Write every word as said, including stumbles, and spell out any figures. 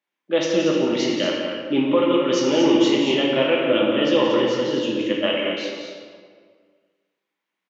Gastos de publicitat. L'import del present anunci anirà a càrrec de l'empresa o empreses adjudicatàries.